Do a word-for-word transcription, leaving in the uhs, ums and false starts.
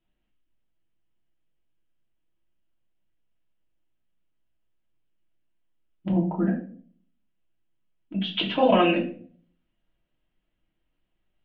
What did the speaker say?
어, 그래? 진짜 처음 알았네.